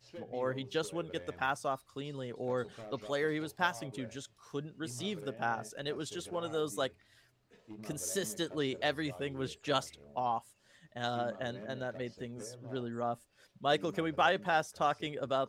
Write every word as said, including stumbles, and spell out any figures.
or he just wouldn't get the pass off cleanly, or the player he was passing to just couldn't receive the pass. And it was just one of those, like, consistently everything was just off. Uh, and, and that made things really rough. Michael, can we bypass talking about